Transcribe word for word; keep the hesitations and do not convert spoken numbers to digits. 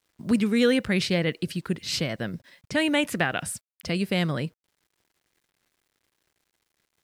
We'd really appreciate it if you could share them. Tell your mates about us. Tell your family.